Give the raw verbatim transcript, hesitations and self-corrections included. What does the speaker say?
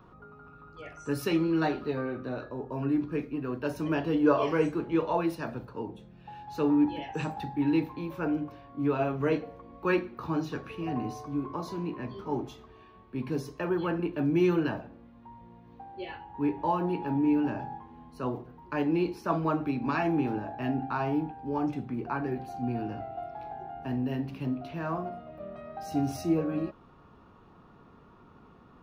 Yes. The same like the, the Olympic, you know, doesn't matter, you are yes. very good, you always have a coach. So we yes. have to believe even you are a very great concert pianist, you also need a coach because everyone yeah. needs a Mueller. Yeah. We all need a Mueller. So I need someone to be my Mueller and I want to be others' Mueller. And then can tell sincerely